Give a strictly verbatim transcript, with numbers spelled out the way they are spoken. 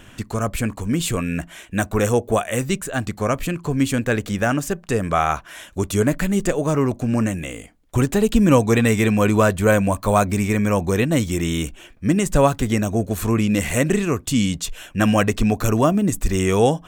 Anti-Corruption Commission na kureho kwa Ethics Anti-Corruption Commission tariki ithano Septemba gutionekanite ugaruruku munene. Kuri tariki mirongo iri na igiri mweri wa Julai mwaka wa ngiri igiri mirongo iri na igiri, Minister wa kigina guku bururi-ini Henry Rotich na mwandiki mukaru wa ministry iyo